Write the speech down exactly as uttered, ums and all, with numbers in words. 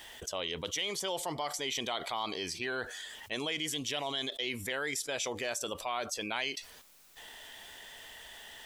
I tell you. But James Hill from Bucs Nation dot com is here. And ladies and gentlemen, a very special guest of the pod tonight.